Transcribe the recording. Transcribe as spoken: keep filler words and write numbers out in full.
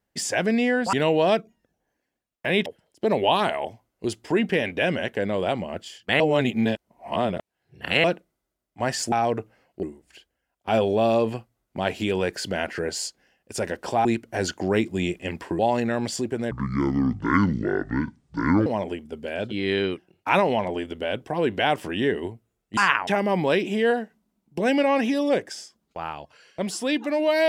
seven years? You know what? Any it's been a while. It was pre-pandemic, I know that much. Man, one eating it. I know. But my cloud moved. I love my Helix mattress. It's like a cloud sleep has greatly improved. Wally and Irma sleep in there together. They love it. They don't want to leave the bed. Cute. I don't want to leave the bed. Probably bad for you. Wow. Time I'm late here, blame it on Helix. Wow. I'm sleeping away.